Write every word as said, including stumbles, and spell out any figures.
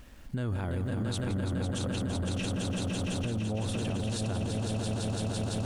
No, Harry, there must be no more such no more such understanding.